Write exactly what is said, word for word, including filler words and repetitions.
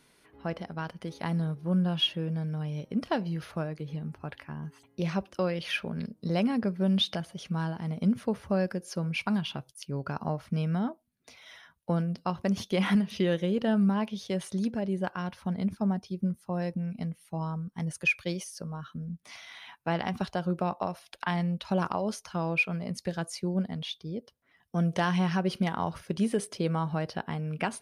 Heute erwartet dich eine wunderschöne neue Interviewfolge hier im Podcast. Ihr habt euch schon länger gewünscht, dass ich mal eine Infofolge zum Schwangerschafts-Yoga aufnehme. Und auch wenn ich gerne viel rede, mag ich es lieber, diese Art von informativen Folgen in Form eines Gesprächs zu machen, weil einfach darüber oft ein toller Austausch und Inspiration entsteht. Und daher habe ich mir auch für dieses Thema heute einen Gast